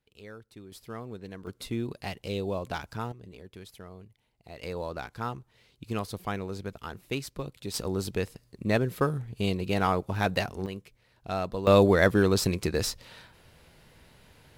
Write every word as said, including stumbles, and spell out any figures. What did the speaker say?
heir to his throne with the number two at A O L dot com and heir to his throne at A O L dot com. You can also find Elizabeth on Facebook, just Elizabeth Nebenfer. And again, I will have that link uh, below wherever you're listening to this.